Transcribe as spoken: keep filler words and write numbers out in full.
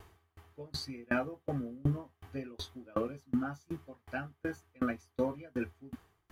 Considerado como uno de los jugadores más importantes en la historia del fútbol.